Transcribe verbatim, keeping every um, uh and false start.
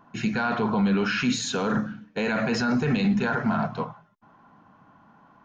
identificato come lo scissor, era pesantemente armato.